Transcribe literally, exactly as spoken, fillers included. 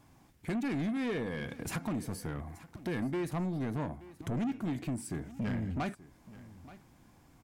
굉장히 의외의 사건이 있었어요. 그때 엔비에이 사무국에서 도미니크 윌킨스, 네. 마이크